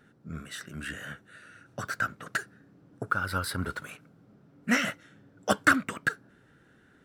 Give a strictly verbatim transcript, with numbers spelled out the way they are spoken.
Myslím, že odtamtud. Ukázal jsem do tmy. Ne, odtamtud.